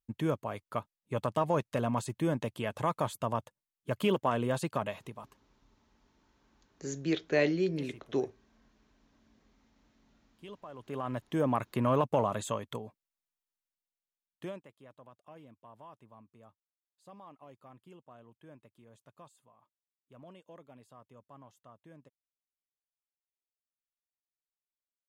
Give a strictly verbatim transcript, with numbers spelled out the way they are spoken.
työpaikka, jota tavoittelemasi työntekijät rakastavat ja kilpailijasi kadehtivat. Сбер, ты олень или кто? Kilpailutilanne työmarkkinoilla polarisoituu. Työntekijät ovat aiempaa vaativampia, samaan aikaan kilpailu työntekijöistä kasvaa, ja moni organisaatio panostaa työntekijöistä.